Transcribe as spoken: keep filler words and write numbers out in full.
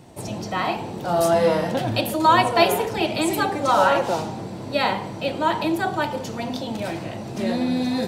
Today. Oh yeah. It's like basically it ends so up like yeah, it like ends up like a drinking yogurt. Yeah. Mm.